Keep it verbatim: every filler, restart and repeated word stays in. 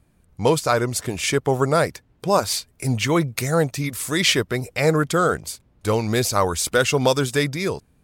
Most items can ship overnight. Plus, enjoy guaranteed free shipping and returns. Don't miss our special Mother's Day deal.